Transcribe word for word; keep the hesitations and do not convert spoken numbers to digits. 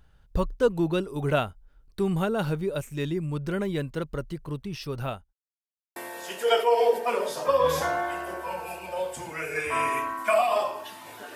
फक्त गूगल उघडा, तुम्हाला हवी असलेली मुद्रणयंत्र प्रतिकृती शोधा.